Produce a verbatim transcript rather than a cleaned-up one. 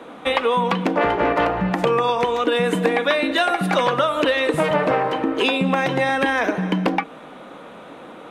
Flores de bellos colores y mañana